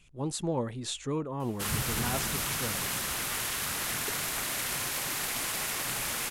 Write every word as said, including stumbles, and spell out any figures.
Once more he strode onward with the last of the trail.